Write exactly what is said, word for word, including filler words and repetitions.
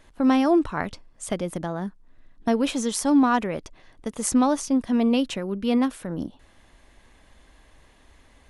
"For my own part," said Isabella, "my wishes are so moderate that the smallest income in nature would be enough for me."